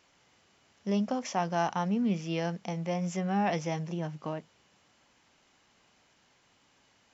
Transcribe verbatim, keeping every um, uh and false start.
Lengkok Saga Army Museum and Bethesda Assembly of God